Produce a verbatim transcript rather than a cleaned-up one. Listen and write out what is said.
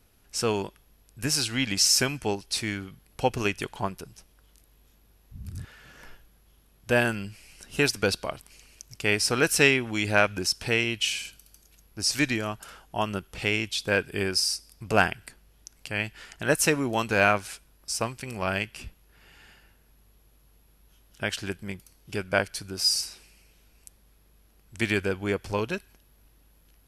So this is really simple to populate your content. Then here's the best part. Okay, so let's say we have this page, this video on the page that is blank. Okay, and let's say we want to have something like, actually let me get back to this video that we uploaded.